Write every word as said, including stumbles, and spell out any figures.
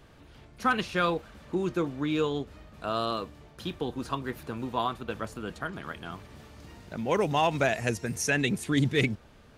trying to show who's the real uh, people who's hungry for, to move on to the rest of the tournament right now. Immortal Wombat has been sending three big